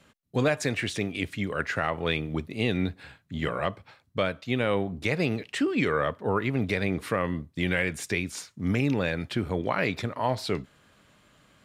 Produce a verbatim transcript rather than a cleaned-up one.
Well, that's interesting if you are traveling within Europe. But, you know, getting to Europe or even getting from the United States mainland to Hawaii can also